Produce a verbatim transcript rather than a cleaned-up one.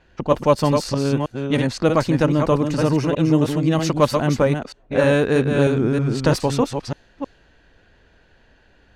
na przykład płacąc, nie wiem, w sklepach internetowych czy za różne inne usługi, na przykład w M-Pay, w ten sposób?